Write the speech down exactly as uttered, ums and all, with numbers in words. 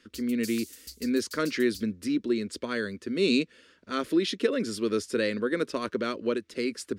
community in this country has been deeply inspiring to me. Uh, Felicia Killings is with us today, and we're going to talk about what it takes to